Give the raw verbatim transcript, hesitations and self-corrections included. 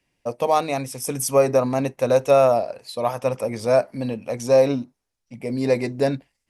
طبعا يعني سلسلة سبايدر مان التلاتة، صراحة تلات أجزاء من الأجزاء الجميلة جدا.